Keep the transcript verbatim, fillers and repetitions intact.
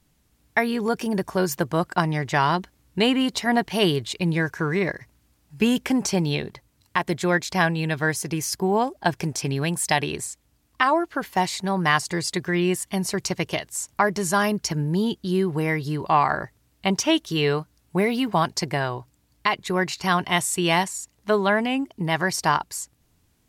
Are you looking to close the book on your job? Maybe turn a page in your career? Be continued at the Georgetown University School of Continuing Studies. Our professional master's degrees and certificates are designed to meet you where you are and take you where you want to go. At Georgetown S C S, the learning never stops.